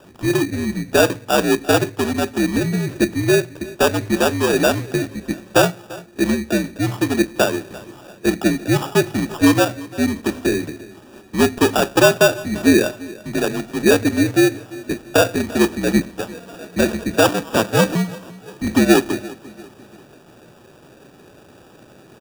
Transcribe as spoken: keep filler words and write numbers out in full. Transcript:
quiere invitar a votar por una tremenda iniciativa que estamos llevando adelante y que está en el concurso del Estado. El concurso funciona en P C. Nuestro Atrapa Idea de la Municipalidad de Ñuble está entre los finalistas. Necesitamos apoyo y tu voto.